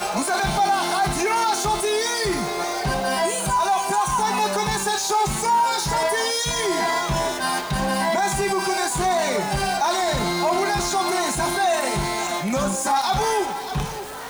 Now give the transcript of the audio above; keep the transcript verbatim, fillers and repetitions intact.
Vous savez pas la radio à Chantilly? Alors personne ne connaît cette chanson à Chantilly. Mais si vous connaissez, allez, on vous laisse chanter, ça fait Nossa à vous.